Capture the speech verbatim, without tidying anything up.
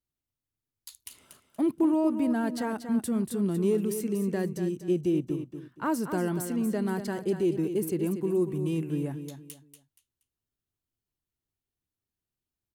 Mkpụrụ obi na-acha ntụ ntụ nọ n'elu silinda dị edo edo. Azụtara m silinda na-acha edo edo esere mkpụrụ obi n'elu ya.